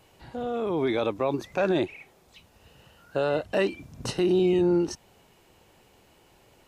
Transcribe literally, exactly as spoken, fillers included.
Oh, we got a bronze penny. Uh, eighteen